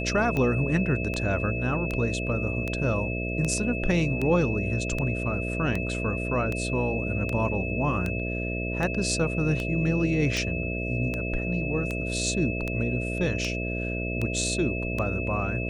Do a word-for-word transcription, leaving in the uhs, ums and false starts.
traveler who entered the tavern, now replaced by the hotel, instead of paying royally his twenty-five francs for a fried sole and a bottle of wine, had to suffer the humiliation of eating a pennyworth of soup made of fish, which soup, by the by,